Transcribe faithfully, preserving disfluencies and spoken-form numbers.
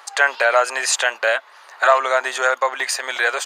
Stunt है, राजनीति stunt है। राहुल गांधी जो है पब्लिक से मिल रहे हैं तो